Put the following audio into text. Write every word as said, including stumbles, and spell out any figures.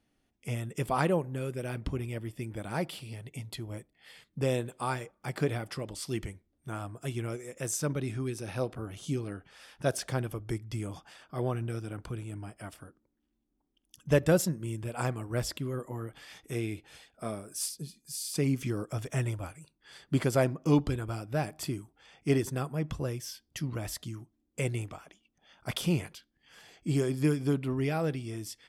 And if I don't know that I'm putting everything that I can into it, then I, I could have trouble sleeping. Um, you know, as somebody who is a helper, a healer, that's kind of a big deal. I want to know that I'm putting in my effort. That doesn't mean that I'm a rescuer or a uh, s- savior of anybody, because I'm open about that too. It is not my place to rescue anybody. I can't. You know, the, the, the reality is